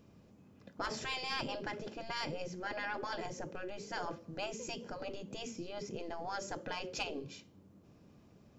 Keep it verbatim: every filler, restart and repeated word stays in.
Australia, in particular, is vulnerable as a producer of basic commodities used in the world supply chain.